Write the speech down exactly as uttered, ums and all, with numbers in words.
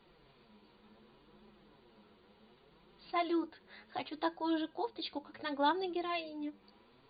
Салют, хочу такую же кофточку, как на главной героине.